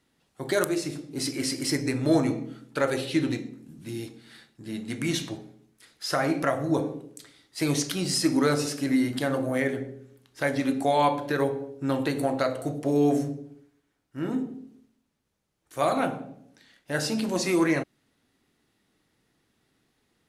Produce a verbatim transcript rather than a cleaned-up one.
Eu quero ver esse, esse, esse, esse demônio travestido de, de, de, de bispo sair para a rua sem os quinze seguranças que, ele, que andam com ele. Sai de helicóptero, não tem contato com o povo. Hum? Fala. É assim que você orienta.